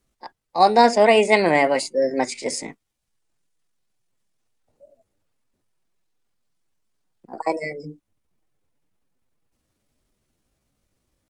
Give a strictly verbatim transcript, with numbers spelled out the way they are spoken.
Ondan sonra izlememeye başladım açıkçası. Aynen.